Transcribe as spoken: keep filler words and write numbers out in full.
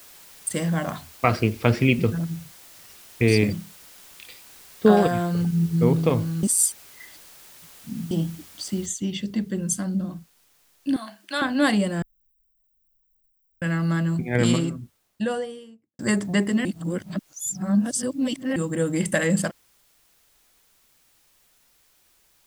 Sí, es verdad. Fácil, Es facilito. verdad. Eh, Sí. Estuvo bueno. ¿Te gustó? Am, sí, sí, sí, yo estoy pensando. No, no, no haría nada, gran hermano. Gran Eh, hermano. lo de, de, de tener según me yo creo que estará encerrado